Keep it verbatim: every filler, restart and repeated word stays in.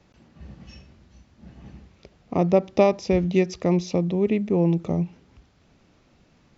адаптация в детском саду ребенка